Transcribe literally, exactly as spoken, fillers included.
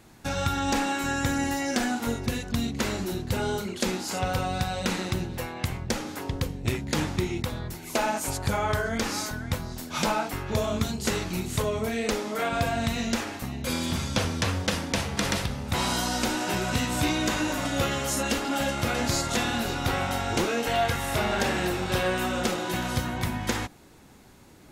Cars, hot woman taking for a ride. And if you answered my question, would I find out?